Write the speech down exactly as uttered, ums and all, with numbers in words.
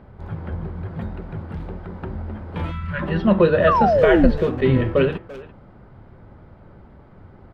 Diz uma coisa, essas cartas que eu tenho, por exemplo,